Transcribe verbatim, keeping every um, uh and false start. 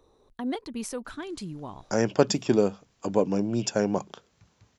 I meant to be so kind to you all. I am particular about my me time, Mark.